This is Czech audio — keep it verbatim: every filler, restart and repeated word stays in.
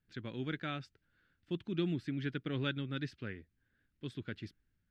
třeba Overcast. Fotku domu si můžete prohlédnout na displeji. Posluchači